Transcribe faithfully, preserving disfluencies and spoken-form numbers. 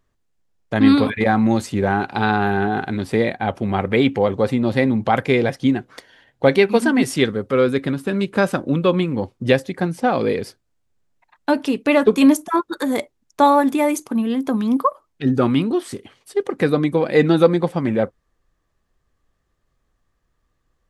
También Mm, podríamos ir a, a, a, no sé, a fumar vape o algo así, no sé, en un parque de la esquina. Cualquier cosa me sirve, pero desde que no esté en mi casa un domingo, ya estoy cansado de eso. ok, pero ¿Tú? ¿tienes todo, eh, todo el día disponible el domingo? El domingo sí, sí, porque es domingo, eh, no es domingo familiar.